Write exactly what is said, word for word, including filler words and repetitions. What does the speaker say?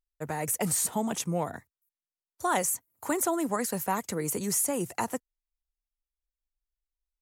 bags, and so much more. Plus, Quince only works with factories that use safe, ethical